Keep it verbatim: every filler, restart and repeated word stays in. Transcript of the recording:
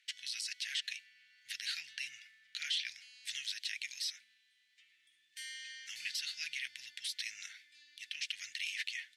затяжку за затяжкой, выдыхал дым, кашлял, вновь затягивался. На улицах лагеря было пустынно, не то что в Андреевке,